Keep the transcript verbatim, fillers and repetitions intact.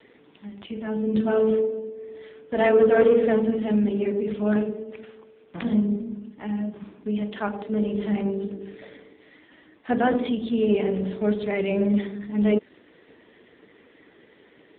in two thousand twelve, but I was already friends with him the year before, and uh, we had talked many times about tiki and horse riding, and I